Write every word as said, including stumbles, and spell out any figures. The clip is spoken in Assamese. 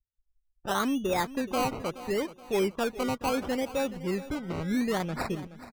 কাম বেয়াকৈ কৰাৰ স্বত্বেও পৰিকল্পনাকাৰীজনে তেওঁৰ ভুলটো মানি লোৱা নাছিল।